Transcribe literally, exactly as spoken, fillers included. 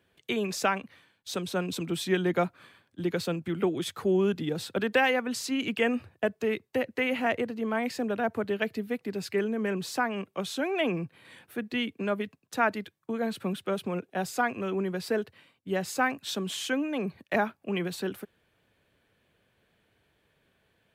en sang, som, sådan, som du siger, ligger, ligger sådan biologisk kodet i os. Og det er der, jeg vil sige igen, at det, det, det her er et af de mange eksempler, der er på, at det er rigtig vigtigt at skelne mellem sangen og syngningen. Fordi når vi tager dit udgangspunktspørgsmål, er sang noget universelt? Ja, sang som syngning er universelt.